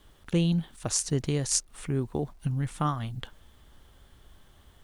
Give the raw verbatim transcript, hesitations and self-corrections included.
Clean, fastidious, frugal, and refined.